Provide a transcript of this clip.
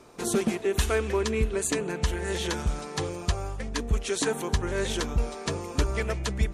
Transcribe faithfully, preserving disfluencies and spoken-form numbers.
So you define money less than a treasure. They put yourself for pressure. Looking up to people.